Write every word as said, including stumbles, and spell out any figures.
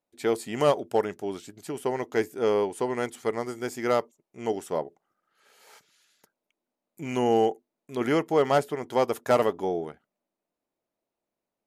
Челси има опорни полузащитници, особено, особено Енцо Фернандес днес игра много слабо. Но, но Ливърпул е майстор на това да вкарва голове.